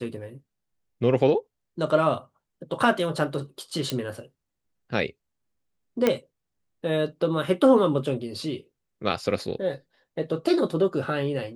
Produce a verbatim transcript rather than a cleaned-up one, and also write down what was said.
といけない。なるほど。だから、えっと、カーテンをちゃんときっちり閉めなさい。はい。で、えー、っと、まあ、ヘッドホンはもちろん禁止。まあ、そりゃそう。で、えっと、手の届く範囲内